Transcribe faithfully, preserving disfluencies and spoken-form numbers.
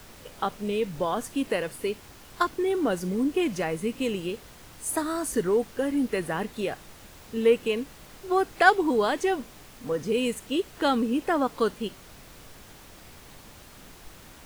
अपने बॉस की तरफ से अपने मजमून के जायजे के लिए सांस रोककर इंतजार किया, लेकिन वो तब हुआ जब मुझे इसकी कम ही तवक्को थी।